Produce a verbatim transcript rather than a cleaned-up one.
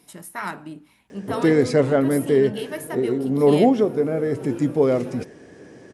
sabe? Então, deve ser realmente um orgulho ter este tipo de artistas.